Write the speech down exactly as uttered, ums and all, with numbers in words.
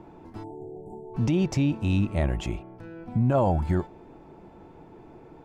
D T E Energy. Know your